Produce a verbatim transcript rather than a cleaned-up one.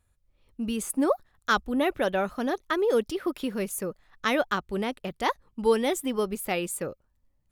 বিষ্ণু, আপোনাৰ প্ৰদৰ্শনত আমি অতি সুখী হৈছো আৰু আপোনাক এটা বোনাছ দিব বিচাৰিছোঁ।